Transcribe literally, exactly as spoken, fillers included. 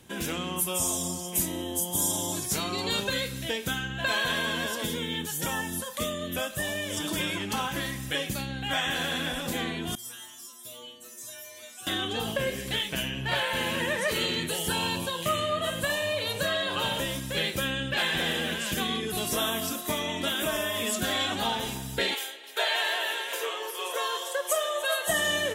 Trombone, trombone, big band, keeps rocking the sweetheart, big band. The big band, see the saxophone and plays their home. Big band, see the saxophone and plays their home. Big